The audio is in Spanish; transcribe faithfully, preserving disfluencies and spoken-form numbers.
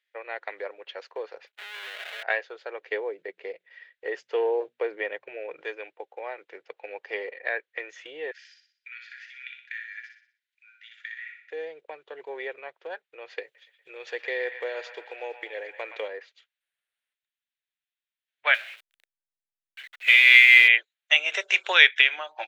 a cambiar muchas cosas. A eso es a lo que voy, de que esto pues viene como desde un poco antes, ¿no? Como que eh, en sí es, no sé si diferente en cuanto al gobierno actual, no sé, no sé qué puedas tú como opinar en cuanto a esto. Bueno, eh, en este tipo de temas, Juan